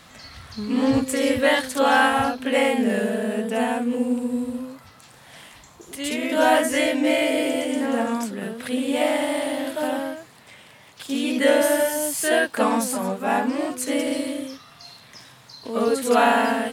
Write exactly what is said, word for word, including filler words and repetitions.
Monter vers toi pleine d'amour. Tu dois aimer l'humble prière qui de ce camp s'en va monter. Ô toi